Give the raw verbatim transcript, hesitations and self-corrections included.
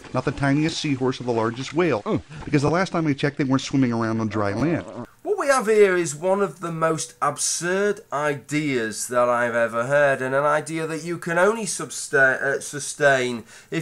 not the tiniest seahorse or the largest whale, mm. because the last time I checked, they weren't swimming around on dry land. What we have here is one of the most absurd ideas that I've ever heard, and an idea that you can only sustain, uh, sustain if